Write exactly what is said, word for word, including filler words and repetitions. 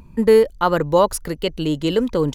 அவர் box cricket லீக்கிலும் தோன்றினார்.